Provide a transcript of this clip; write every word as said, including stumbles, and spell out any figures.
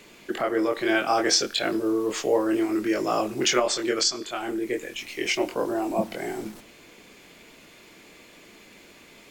you're probably looking at August, September before anyone would be allowed, which would also give us some time to get the educational program up and